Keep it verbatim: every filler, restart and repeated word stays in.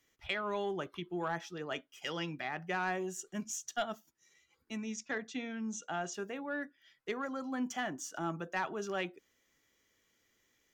peril. Like people were actually like killing bad guys and stuff in these cartoons. Uh, so they were, they were a little intense. Um, but that was like